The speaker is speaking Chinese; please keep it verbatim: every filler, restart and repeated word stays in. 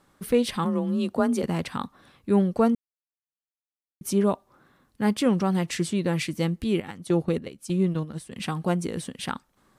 非常容易关节代偿，用关肌肉，那这种状态持续一段时间，必然就会累积运动的损伤，关节的损伤。